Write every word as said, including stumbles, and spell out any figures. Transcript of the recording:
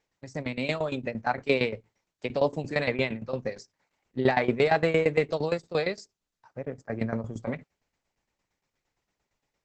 ese meneo e intentar que, que todo funcione bien. Entonces, la idea de, de todo esto es... A ver, está aquí dando susto también.